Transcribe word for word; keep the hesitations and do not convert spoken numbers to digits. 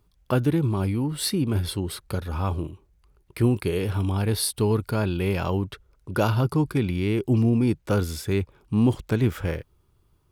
कदरे मायूसी महसूस कर रहा हूँ क्योंकि हमारे स्टोर का लेआउट ग्राहकों के लिए उमूमी तर्ज से मुख्तलिफ है।